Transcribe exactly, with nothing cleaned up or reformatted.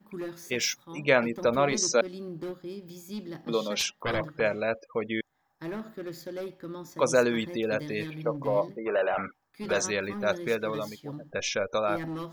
És igen, itt a Narissa különös karakter lett, hogy ő az előítéletét csak a félelem vezérli. Tehát például, amikor Tessel találkozik,